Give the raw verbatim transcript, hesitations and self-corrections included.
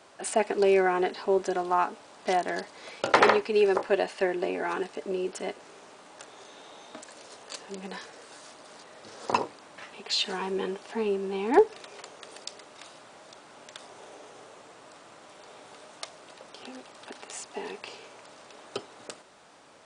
a second layer on it holds it a lot better. And you can even put a third layer on if it needs it. I'm going to make sure I'm in frame there. Okay, put this back.